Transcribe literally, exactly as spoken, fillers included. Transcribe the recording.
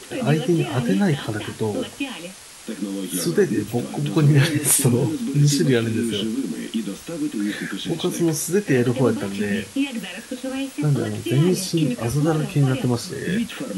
相手に当てない金具と素手でボッコボコになるやつとに種類あるんですよ。僕はその素手でやる方やったんで、なんであの全身あざだらけになってまして、